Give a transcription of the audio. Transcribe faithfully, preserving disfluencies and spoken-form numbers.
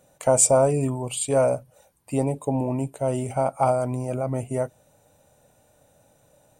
Casada y divorciada, tiene como única hija a Daniela Mejía Castro.